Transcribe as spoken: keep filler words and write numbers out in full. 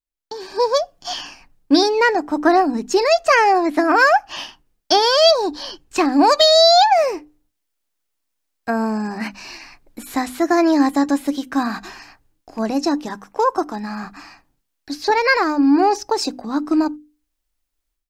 みんなの心を打ち抜いちゃうぞ。えい、チャオビーム。うーん、さすがにあざとすぎか。これじゃ逆効果かな。それならもう少し小悪魔っ